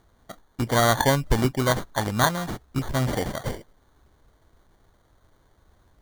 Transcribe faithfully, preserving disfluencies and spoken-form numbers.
y trabajó en películas alemanas y francesas.